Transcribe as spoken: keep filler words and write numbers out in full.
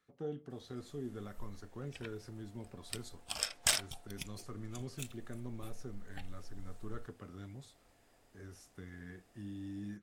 del proceso y de la consecuencia de ese mismo proceso. Este, nos terminamos implicando más en, en la asignatura que perdemos, este, y